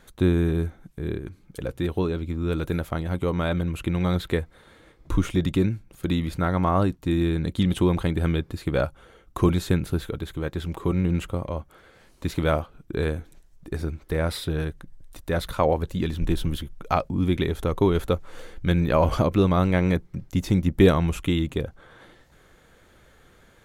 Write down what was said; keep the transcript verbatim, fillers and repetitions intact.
det, øh, eller det råd, jeg vil give videre, eller den erfaring, jeg har gjort mig, er, at man måske nogle gange skal pushe lidt igen, fordi vi snakker meget i den agile metode omkring det her med, at det skal være kundecentrisk, og det skal være det, som kunden ønsker, og det skal være øh, altså deres, øh, deres krav og værdier, ligesom det, som vi skal udvikle efter og gå efter. Men jeg har oplevet mange gange, at de ting, de beder om, måske ikke er